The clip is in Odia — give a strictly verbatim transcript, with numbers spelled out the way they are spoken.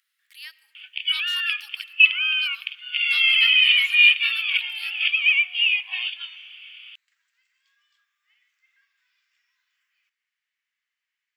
କ୍ରିୟାକୁ ପ୍ରଭାବିତ କରିବ ଏବଂ ନମୁନା ପୁନଃନିର୍ମାଣ ପ୍ରକ୍ରିୟାକୁ